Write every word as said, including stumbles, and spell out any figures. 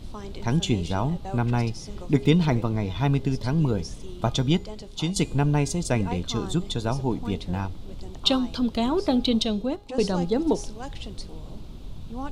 Tháng truyền giáo năm nay được tiến hành vào ngày hai mươi tư tháng mười và cho biết chiến dịch năm nay sẽ dành để trợ giúp cho giáo hội Việt Nam. Trong thông cáo đăng trên trang web Hội đồng Giám mục,